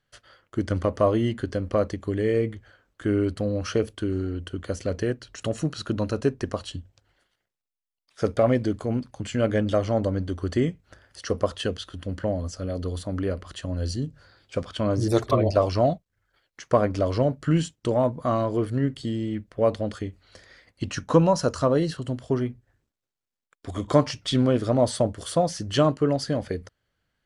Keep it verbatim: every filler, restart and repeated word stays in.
que t'aimes pas Paris, que t'aimes pas tes collègues, que ton chef te, te casse la tête. Tu t'en fous parce que dans ta tête, t'es parti. Ça te permet de con- continuer à gagner de l'argent, d'en mettre de côté. Si tu vas partir, parce que ton plan, ça a l'air de ressembler à partir en Asie. Tu vas partir en Asie, tu pars avec de Exactement. l'argent. Tu pars avec de l'argent, plus tu auras un, un revenu qui pourra te rentrer. Et tu commences à travailler sur ton projet. Pour que quand tu t'y mets vraiment à cent pour cent, c'est déjà un peu lancé en fait.